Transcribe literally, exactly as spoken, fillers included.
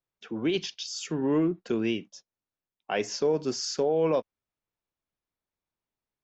reached through to it. I saw the soul of